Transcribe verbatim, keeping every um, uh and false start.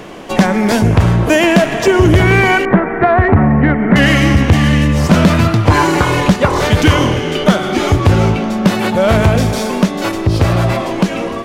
And then they let you hear the thing you need. Yes, you do. Uh, uh,